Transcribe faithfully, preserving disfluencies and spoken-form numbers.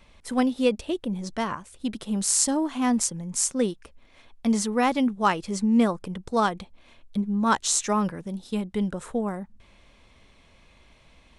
So when he had taken his bath, he became so handsome and sleek, and as red and white as milk and blood, and much stronger than he had been before.